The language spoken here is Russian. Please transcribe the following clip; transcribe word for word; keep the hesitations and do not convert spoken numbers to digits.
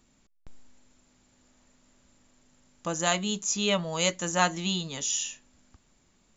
позови тему это задвинешь